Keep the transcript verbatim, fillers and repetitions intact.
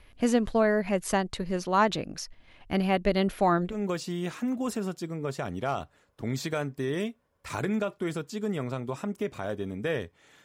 his employer had sent to his lodgings and had been informed 찍은 것이 한 곳에서 찍은 것이 아니라 동시간대에 다른 각도에서 찍은 영상도 함께 봐야 되는데